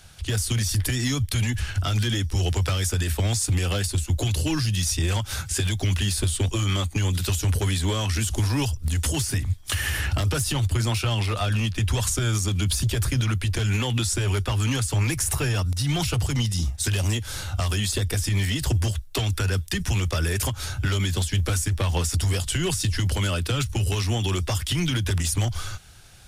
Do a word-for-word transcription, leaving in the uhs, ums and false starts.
qui a sollicité et obtenu un délai pour préparer sa défense, mais reste sous contrôle judiciaire. Ces deux complices sont eux maintenus en détention provisoire jusqu'au jour du procès. Un patient pris en charge à l'unité Thouars seize de psychiatrie de l'hôpital Nord-de-Sèvres est parvenu à s'en extraire dimanche après-midi. Ce dernier a réussi à casser une vitre, pourtant adaptée pour ne pas l'être. L'homme est ensuite passé par cette ouverture située au premier étage pour rejoindre le parking de l'établissement.